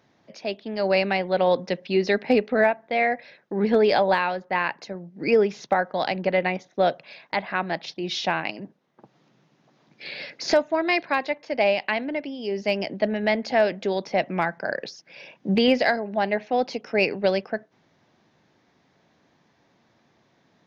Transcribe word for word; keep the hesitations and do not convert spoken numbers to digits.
taking away my little diffuser paper up there really allows that to really sparkle and get a nice look at how much these shine. So for my project today, I'm going to be using the Memento dual tip markers. These are wonderful to create really quick